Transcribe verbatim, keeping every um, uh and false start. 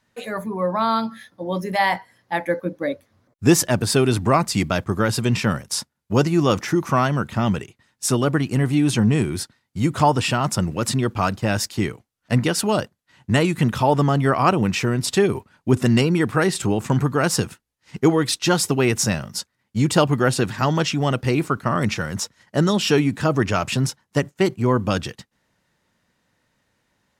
or if we were wrong, but we'll do that after a quick break. This episode is brought to you by Progressive Insurance. Whether you love true crime or comedy, celebrity interviews or news, you call the shots on what's in your podcast queue. And guess what? Now you can call them on your auto insurance too with the Name Your Price tool from Progressive. It works just the way it sounds. You tell Progressive how much you want to pay for car insurance, and they'll show you coverage options that fit your budget.